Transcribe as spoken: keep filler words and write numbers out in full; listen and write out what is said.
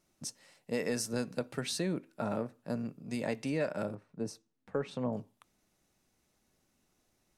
is the, the pursuit of and the idea of this personal